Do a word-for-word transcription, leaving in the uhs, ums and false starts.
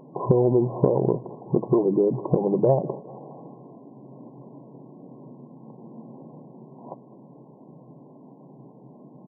Chrome and solid. Looks really good. Chrome in the back.